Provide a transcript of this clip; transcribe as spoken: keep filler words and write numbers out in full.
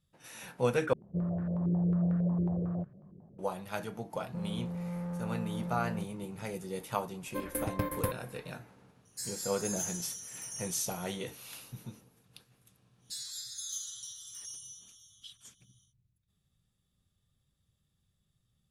我的狗玩它就不管泥什么泥巴泥泞，它也直接跳进去翻滚啊怎样？有时候真的很很傻眼。